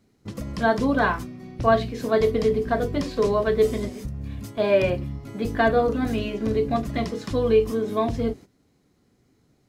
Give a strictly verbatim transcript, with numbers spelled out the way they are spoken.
para durar. Eu acho que isso vai depender de cada pessoa, vai depender de, é, de cada organismo, de quanto tempo os folículos vão se